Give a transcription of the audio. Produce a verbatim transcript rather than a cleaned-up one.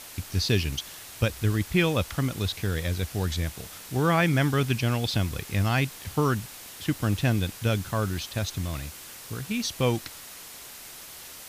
decisions. But the repeal of permitless carry, as a for example, were I a member of the General Assembly and I heard Superintendent Doug Carter's testimony where he spoke